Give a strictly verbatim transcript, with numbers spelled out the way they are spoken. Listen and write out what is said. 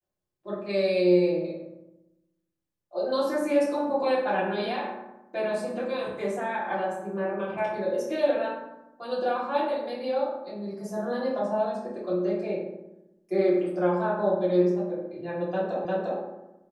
porque no sé si es con un poco de paranoia, pero siento que me empieza a lastimar más rápido. Es que de verdad, cuando trabajaba en el medio en el que cerró el año pasado, es que te conté que, que pues trabajaba como periodista, pero que ya no tanto, tanto.